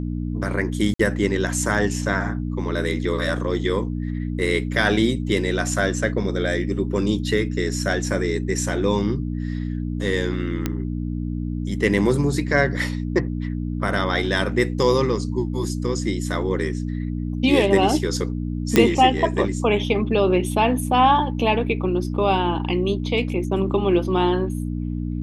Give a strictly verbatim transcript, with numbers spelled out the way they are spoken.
Barranquilla tiene la salsa, como la del Joe Arroyo. Eh, Cali tiene la salsa como de la del grupo Nietzsche, que es salsa de, de salón. Eh, y tenemos música para bailar de todos los gustos y sabores. Sí, y ¿verdad? Es delicioso. Sí, de salsa, sí, por, por ejemplo, de salsa, claro que conozco a, a Nietzsche, que son como los más